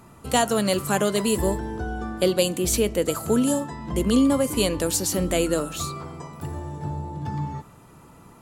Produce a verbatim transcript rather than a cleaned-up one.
publicado en El Faro de Vigo el veintisiete de julio de mil novecientos sesenta y dos.